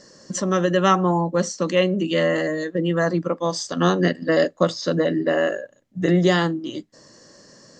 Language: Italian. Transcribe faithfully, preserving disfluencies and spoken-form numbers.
Insomma, vedevamo questo Candy che veniva riproposto, no, nel corso del- degli anni.